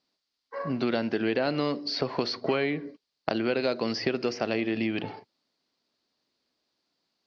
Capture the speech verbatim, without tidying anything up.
Durante el verano, Soho Square alberga conciertos al aire libre.